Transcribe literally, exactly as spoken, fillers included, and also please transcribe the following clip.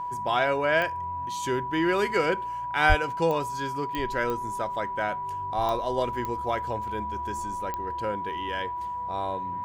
BioWare should be really good. And of course, just looking at trailers and stuff like that, uh, a lot of people are quite confident that this is like a return to E A. Um,